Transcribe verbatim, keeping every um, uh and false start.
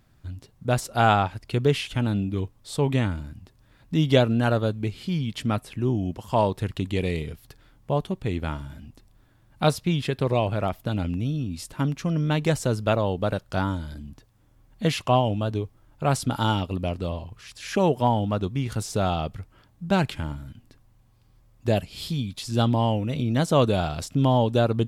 بس عهد که بشکنند و سوگند، دیگر نرود به هیچ مطلوب خاطر که گرفت با تو پیوند. از پیش تو راه رفتنم نیست، همچون مگس از برابر قند. عشق آمد و رسم عقل برداشت، شوق آمد و بیخ صبر برکند. در هیچ زمانه ای نزاده است مادر به